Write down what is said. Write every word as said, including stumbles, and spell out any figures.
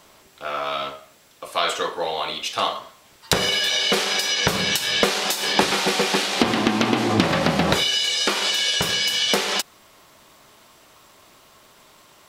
uh, a five-stroke roll on each tom.